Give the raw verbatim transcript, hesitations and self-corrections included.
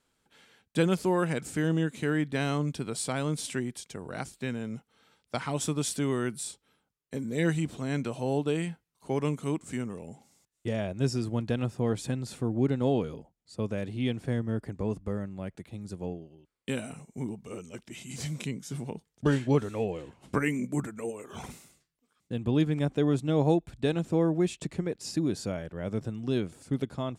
Denethor had Faramir carried down to the Silent Street to Rathdinnen, the House of the Stewards, and there he planned to hold a quote-unquote funeral. Yeah, and this is when Denethor sends for wood and oil, so that he and Faramir can both burn like the kings of old. Yeah, we will burn like the heathen kings of old. Bring wood and oil. Bring wood and oil. And believing that there was no hope, Denethor wished to commit suicide rather than live through the conflict